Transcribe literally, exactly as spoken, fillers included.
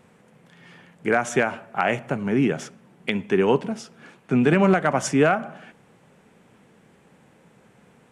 Gracias a estas medidas, entre otras, tendremos la capacidad